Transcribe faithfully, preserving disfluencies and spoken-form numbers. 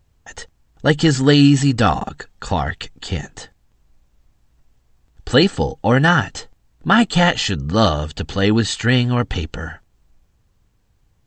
like his lazy dog, Clark Kent. Playful or not, my cat should love to play with string or paper.